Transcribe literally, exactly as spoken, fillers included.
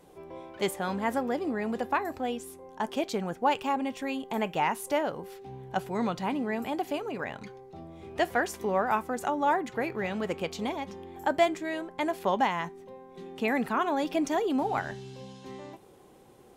This home has a living room with a fireplace, a kitchen with white cabinetry and a gas stove, a formal dining room and a family room. The first floor offers a large great room with a kitchenette, a bedroom, and a full bath. Karen Connolly can tell you more.